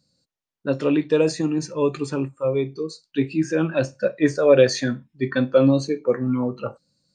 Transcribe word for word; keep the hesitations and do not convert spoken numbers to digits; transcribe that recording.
Las transliteraciones a otros alfabetos registran hasta esta variación, decantándose por una u otra forma.